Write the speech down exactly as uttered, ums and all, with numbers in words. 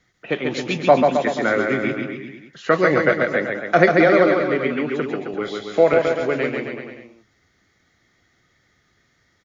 hitting speed bumps just now, really. Struggling a bit, I think. I think the other one that may be notable was Forrest winning